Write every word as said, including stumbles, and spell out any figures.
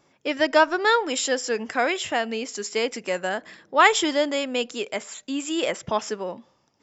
If the government wishes to encourage families to stay together, why shouldn't they make it as easy as possible?